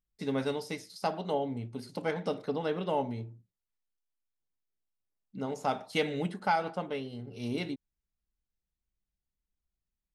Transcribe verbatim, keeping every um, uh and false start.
mas eu não sei se tu sabe o nome. Por isso que eu tô perguntando, porque eu não lembro o nome. Não sabe, que é muito caro também. Ele.